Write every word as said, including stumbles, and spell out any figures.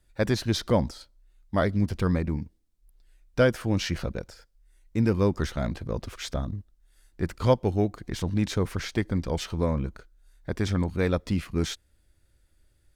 Het is riskant, maar ik moet het ermee doen. Tijd voor een sigaret. In de rokersruimte wel te verstaan. Dit krappe hok is nog niet zo verstikkend als gewoonlijk. Het is er nog relatief rustig.